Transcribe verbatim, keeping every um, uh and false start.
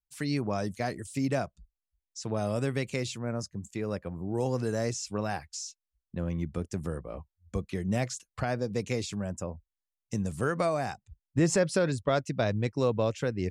for you while you've got your feet up. So while other vacation rentals can feel like a roll of the dice, relax, knowing you booked a Vrbo. Book your next private vacation rental in the Vrbo app. This episode is brought to you by Michelob Ultra, the